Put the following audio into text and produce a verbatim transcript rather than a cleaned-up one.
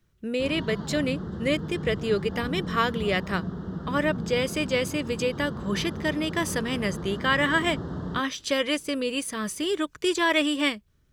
मेरे बच्चों ने नृत्य प्रतियोगिता में भाग लिया था और अब जैसे जैसे विजेता घोषित करने का समय नज़दीक आ रहा है, आश्चर्य से मेरी सांसें रुकती जा रही हैं।